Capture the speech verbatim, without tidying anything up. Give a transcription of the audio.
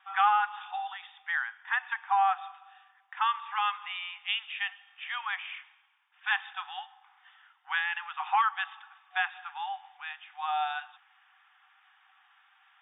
God's Holy Spirit. Pentecost comes from the ancient Jewish festival when it was a harvest festival, which was